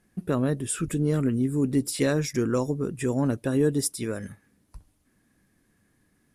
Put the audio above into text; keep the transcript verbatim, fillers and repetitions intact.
Permet de soutenir le niveau d'étiage de l'orbe durant la période estivale.